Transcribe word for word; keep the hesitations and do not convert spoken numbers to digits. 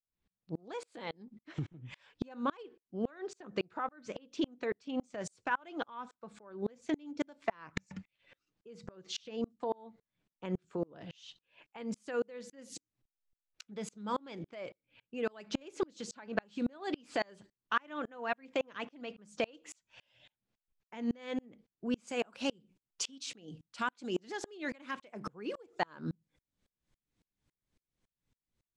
listen, you might learn something. Proverbs eighteen thirteen says, spouting off before listening to the facts is both shameful and foolish. And so there's this this moment that, you know, like Jason was just talking about, humility says, I don't know everything. I can make mistakes. And then we say, okay, teach me, talk to me. It doesn't mean you're going to have to agree with them.